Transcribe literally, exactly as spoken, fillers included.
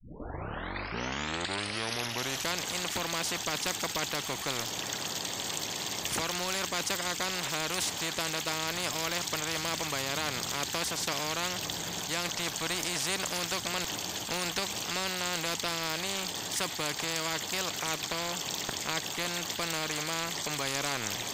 yang memberikan informasi pajak kepada Google. Formulir pajak akan harus ditandatangani oleh penerima pembayaran atau seseorang yang diberi izin untuk men untuk menandatangani sebagai wakil atau agen penerima pembayaran.